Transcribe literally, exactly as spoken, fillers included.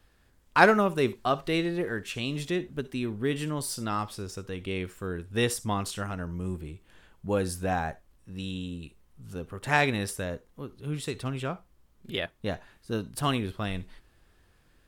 I don't know if they've updated it or changed it, but the original synopsis that they gave for this Monster Hunter movie was that the the protagonist that... Who did you say? Tony Jaa? Yeah. Yeah. So Tony was playing...